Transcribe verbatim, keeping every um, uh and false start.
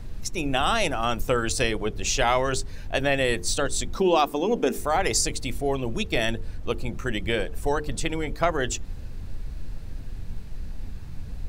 sixty-nine on Thursday with the showers, and then it starts to cool off a little bit Friday, sixty-four on the weekend, looking pretty good. For continuing coverage,